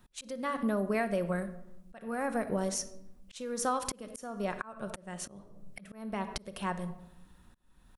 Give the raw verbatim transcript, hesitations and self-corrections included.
She did not know where they were, but wherever it was, she resolved to get Sylvia out of the vessel and ran back to the cabin.